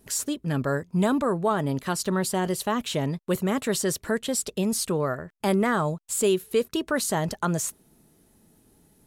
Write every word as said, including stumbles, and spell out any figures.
Sleep Number, number one in customer satisfaction with mattresses purchased in-store. And now, save fifty percent on the